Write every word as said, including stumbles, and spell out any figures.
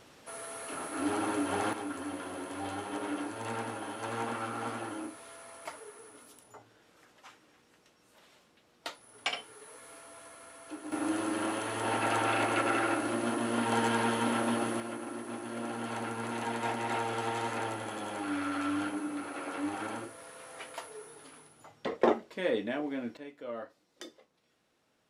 Okay, now we're going to take our